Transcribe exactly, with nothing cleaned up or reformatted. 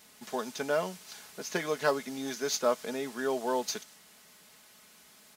important to know. Let's take a look how we can use this stuff in a real world situation.